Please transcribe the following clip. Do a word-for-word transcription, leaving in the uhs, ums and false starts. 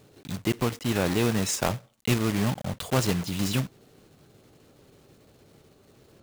Deportiva Leonesa, évoluant en troisième division.